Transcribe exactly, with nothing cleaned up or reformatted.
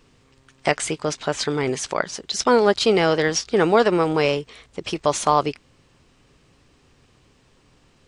x equals plus or minus four. So just want to let you know there's, you know, more than one way that people solve